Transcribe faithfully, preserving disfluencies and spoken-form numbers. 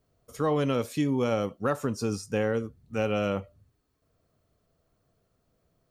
throw in a few uh, references there that uh,